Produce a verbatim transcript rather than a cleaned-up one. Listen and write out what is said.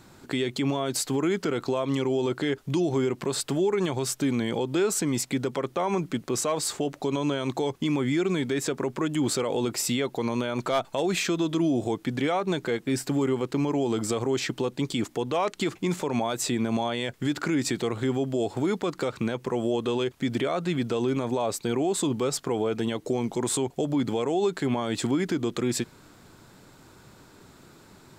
які мають створити рекламні ролики. Договір про створення гостинної Одеси міський департамент підписав з ФОП «Кононенко». Ймовірно, йдеться про продюсера Олексія Кононенка. А ось щодо другого підрядника, який створюватиме ролик за гроші платників податків, інформації немає. Відкриті торги в обох випадках не проводили. Підряди віддали на власний розсуд без проведення конкурсу. Обидва ролики мають вийти до тридцятого